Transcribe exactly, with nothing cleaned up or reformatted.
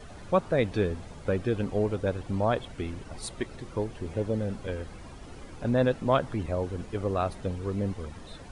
What they did, they did in order that it might be a spectacle to heaven and earth, and that it might be held in everlasting remembrance.